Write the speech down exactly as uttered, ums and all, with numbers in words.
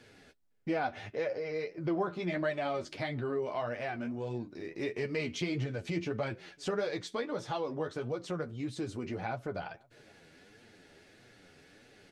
Yeah, it, it, the working name right now is Kangaroo R M, and will it, it may change in the future, but sort of explain to us how it works and what sort of uses would you have for that?